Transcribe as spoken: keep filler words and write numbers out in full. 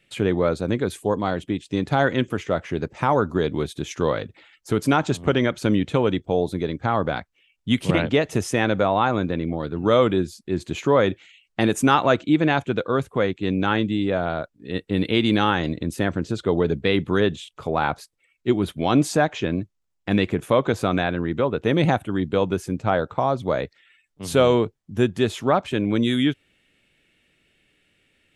yesterday was, I think it was Fort Myers Beach, the entire infrastructure, the power grid was destroyed. So it's not just putting up some utility poles and getting power back. You can't right. get to Sanibel Island anymore. The road is is destroyed. And it's not like even after the earthquake in ninety, uh, in eighty-nine in San Francisco, where the Bay Bridge collapsed, it was one section and they could focus on that and rebuild it. They may have to rebuild this entire causeway. Mm-hmm. So the disruption, when you use